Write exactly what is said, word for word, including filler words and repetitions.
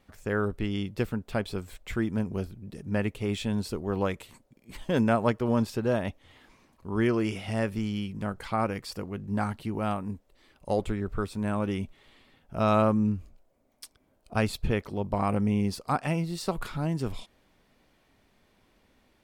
therapy, different types of treatment with medications that were like, not like the ones today, really heavy narcotics that would knock you out and alter your personality. Um, ice pick, lobotomies. I, I just all kinds of